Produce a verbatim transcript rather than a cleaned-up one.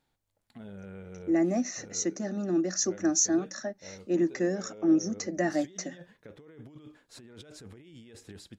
La nef se termine en berceau plein cintre et le chœur en voûte d'arête.